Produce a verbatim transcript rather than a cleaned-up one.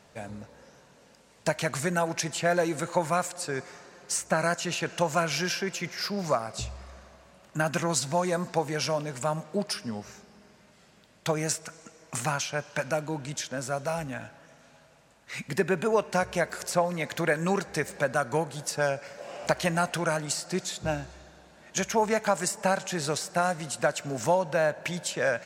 Tak jak wy, nauczyciele i wychowawcy, staracie się towarzyszyć i czuwać nad rozwojem powierzonych wam uczniów. To jest wasze pedagogiczne zadanie. Gdyby było tak, jak chcą niektóre nurty w pedagogice, takie naturalistyczne, że człowieka wystarczy zostawić, dać mu wodę, picie,